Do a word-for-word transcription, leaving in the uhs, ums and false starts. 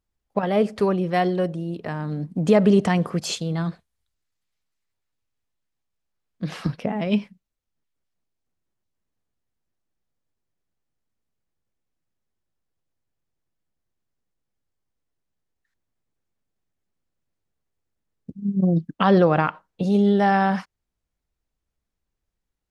Qual è il tuo livello di, ehm, di abilità in cucina? Ok. Mm, Allora, il,